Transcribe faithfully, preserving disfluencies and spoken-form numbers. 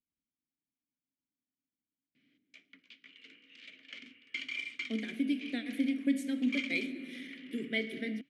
Und darf ich dich, darf ich dich kurz noch unterbrechen? Du, weil, weil